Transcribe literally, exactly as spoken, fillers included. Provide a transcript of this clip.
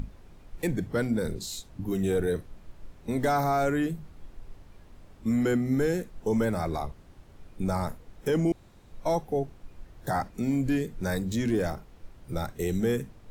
Independence gụnyere ngagharị, mmemme omenala na emume ọkụ ka ndị Naịjirịa na-eme